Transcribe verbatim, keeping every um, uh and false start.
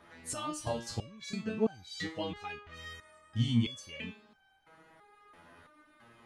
杂草丛生的乱石荒滩。一年前，